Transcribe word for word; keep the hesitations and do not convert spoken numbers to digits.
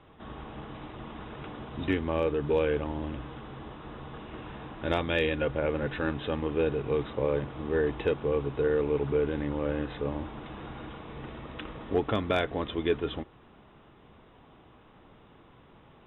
do my other blade on. And I may end up having to trim some of it. It looks like the very tip of it there a little bit anyway, so we'll come back once we get this one.